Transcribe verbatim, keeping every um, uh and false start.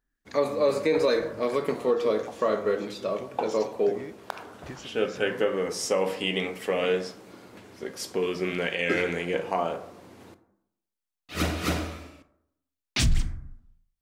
I was, I was against like I was looking forward to like fried bread and stuff. That's all cold. Should have picked up the self-heating fries. Just expose them in the air and they get hot.